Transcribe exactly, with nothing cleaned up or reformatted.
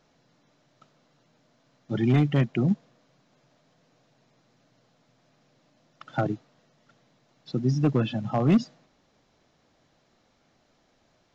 related to Hari. So this is the question. How is